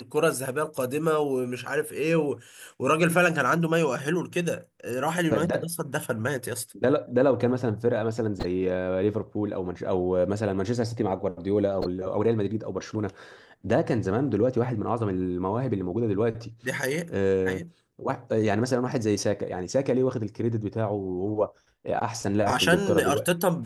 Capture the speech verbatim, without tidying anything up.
الكرة الذهبية القادمة ومش عارف ايه و... وراجل فعلا كان عنده ما يؤهله لكده، راح اليونايتد ده اصلا دفن مات يا اسطى. ده ل- ده لو كان مثلا فرقه مثلا زي آه، ليفربول او منش او مثلا مانشستر سيتي مع جوارديولا او او ريال مدريد او برشلونه، ده كان زمان دلوقتي واحد من اعظم المواهب اللي موجوده دلوقتي. دي حقيقة. آه، حقيقة. واحد- يعني مثلا واحد زي ساكا، يعني ساكا ليه واخد الكريدت بتاعه وهو احسن لاعب في عشان انجلترا دلوقتي؟ ارتيتا